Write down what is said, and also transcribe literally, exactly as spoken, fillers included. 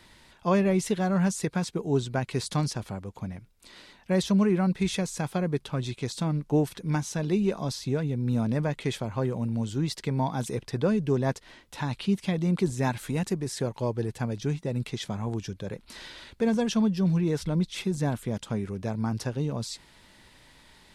آقای رئیسی قرار هست سپس به ازبکستان سفر بکنه. رئیس جمهور ایران پیش از سفر به تاجیکستان گفت مسئله آسیای میانه و کشورهای آن موضوعی است که ما از ابتدای دولت تاکید کردیم که ظرفیت بسیار قابل توجهی در این کشورها وجود داره. به نظر شما جمهوری اسلامی چه ظرفیت‌هایی رو در منطقه آسیا